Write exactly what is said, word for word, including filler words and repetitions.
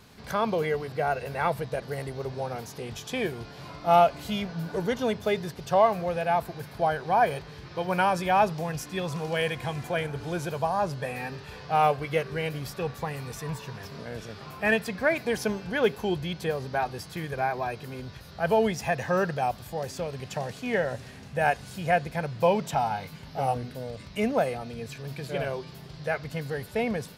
Combo here, we've got an outfit that Randy would have worn on stage too. Uh, he originally played this guitar and wore that outfit with Quiet Riot, but when Ozzy Osbourne steals him away to come play in the Blizzard of Oz band, uh, we get Randy still playing this instrument. Amazing. And it's a great, there's some really cool details about this too that I like. I mean, I've always had heard about before I saw the guitar here that he had the kind of bow tie um, oh, cool. inlay on the instrument because, yeah. you know, that became very famous.